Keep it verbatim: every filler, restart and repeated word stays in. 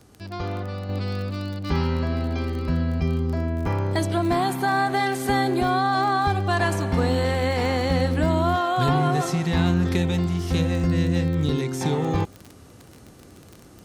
Es promesa del Señor para su pueblo. Bendeciré al que bendijere mi elección.